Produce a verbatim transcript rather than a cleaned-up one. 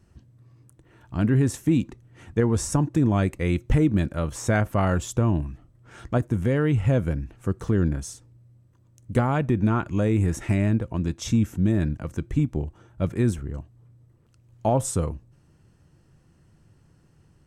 Under his feet, there was something like a pavement of sapphire stone, like the very heaven for clearness. God did not lay his hand on the chief men of the people of Israel. Also,